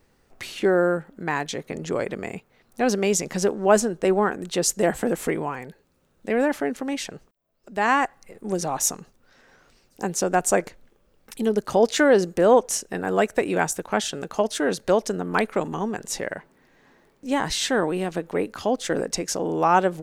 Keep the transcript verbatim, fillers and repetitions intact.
pure magic and joy to me. That was amazing because it wasn't, they weren't just there for the free wine. They were there for information. That was awesome. And so that's like, you know, the culture is built, and I like that you asked the question, the culture is built in the micro moments here. Yeah, sure, we have a great culture that takes a lot of